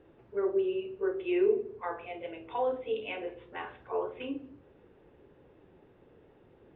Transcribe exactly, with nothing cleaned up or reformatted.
where we review our pandemic policy and its mask policy.